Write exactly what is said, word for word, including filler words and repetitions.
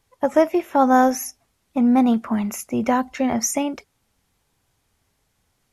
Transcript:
Olivi follows in many points the doctrine of Saint